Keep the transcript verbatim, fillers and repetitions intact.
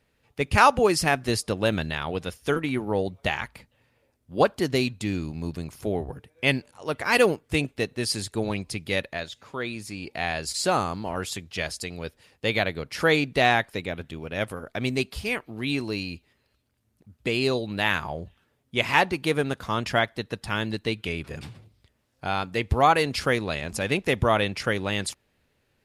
The Cowboys have this dilemma now with a thirty-year-old Dak. What do they do moving forward? And look, I don't think that this is going to get as crazy as some are suggesting with they got to go trade Dak, they got to do whatever. I mean, they can't really bail now. You had to give him the contract at the time that they gave him. Uh, they brought in Trey Lance. I think they brought in Trey Lance